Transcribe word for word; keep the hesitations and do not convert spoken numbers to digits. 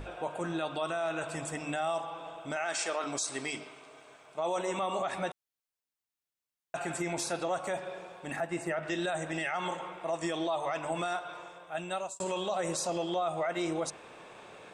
وكل ضلالة في النار. معاشر المسلمين، روى الإمام أحمد لكن في مستدركه من حديث عبد الله بن عمرو رضي الله عنهما أن رسول الله صلى الله عليه وسلم